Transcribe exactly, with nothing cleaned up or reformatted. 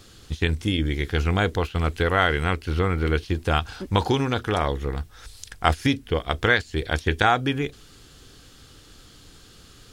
incentivi che casomai possono atterrare in altre zone della città, ma con una clausola: affitto a prezzi accettabili